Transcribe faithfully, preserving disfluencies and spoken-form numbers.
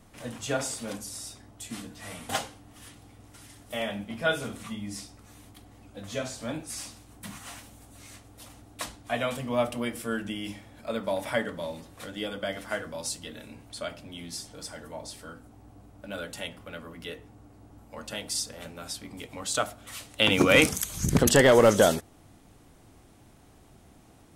adjustments to the tank. And because of these adjustments, I don't think we'll have to wait for the other ball of hydro balls, or the other bag of hydro balls to get in, so I can use those hydro balls for another tank whenever we get more tanks, and thus we can get more stuff. Anyway, come check out what I've done.